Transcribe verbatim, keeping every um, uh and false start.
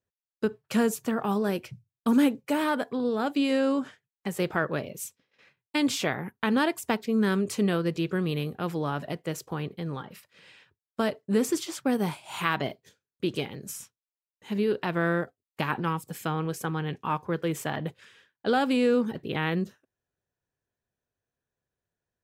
because they're all like, oh my God, love you, as they part ways. And sure, I'm not expecting them to know the deeper meaning of love at this point in life, but this is just where the habit begins. Have you ever gotten off the phone with someone and awkwardly said, I love you at the end?